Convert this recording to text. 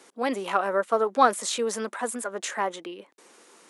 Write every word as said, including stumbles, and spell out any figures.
Wendy, however, felt at once that she was in the presence of a tragedy.